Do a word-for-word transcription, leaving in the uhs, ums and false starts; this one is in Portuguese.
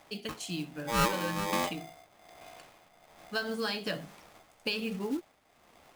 expectativa. Vamos lá, então. Pergunta